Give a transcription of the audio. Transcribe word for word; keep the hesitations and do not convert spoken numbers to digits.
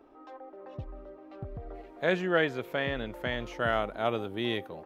As you raise the fan and fan shroud out of the vehicle,